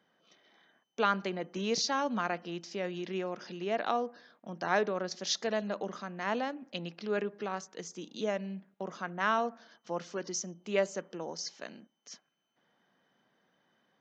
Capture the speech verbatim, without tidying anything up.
Plant en 'n diersel, maar ek het vir jou hierdie jaar geleer al, onthou daar is verskillende organelle en die chloroplast is die een organel waar fotosintese plaasvind.